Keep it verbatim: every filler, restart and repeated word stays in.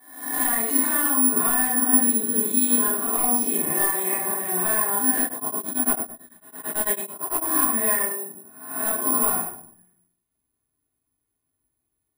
ที่ถ้าเราอยู่บ้านถ้ามันมีพื้นที่มันก็ต้องเสียเวลาในการทำงานบ้านแล้วถ้าเกิดคนที่แบบอะไรก็ต้องทำงานแล้วตัว